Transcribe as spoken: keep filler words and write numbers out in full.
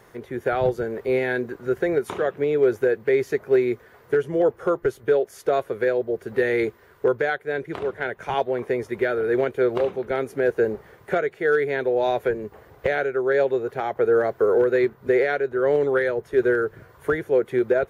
in two thousand, and the thing that struck me was that basically there's more purpose-built stuff available today, where back then people were kind of cobbling things together. They went to a local gunsmith and cut a carry handle off and added a rail to the top of their upper, or they, they added their own rail to their free flow tube. That